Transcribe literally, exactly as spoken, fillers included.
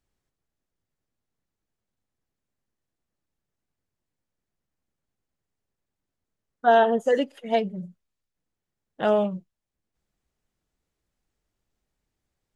فهسألك في حاجة. اه.